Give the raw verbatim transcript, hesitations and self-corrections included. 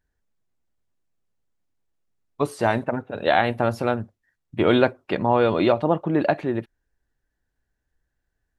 بص يعني انت مثلا يعني انت مثلا بيقول لك ما هو يعتبر كل الاكل اللي